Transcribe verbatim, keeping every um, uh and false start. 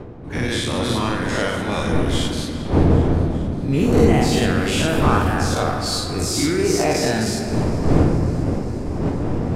Okay, so it's not a traffic violations. Meet the next generation of podcast stars with Sirius X M.